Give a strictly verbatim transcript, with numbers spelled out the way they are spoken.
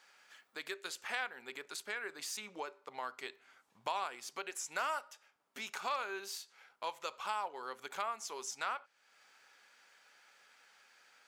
They get this pattern. They get this pattern. They see what the market buys. But it's not because of the power of the console. It's not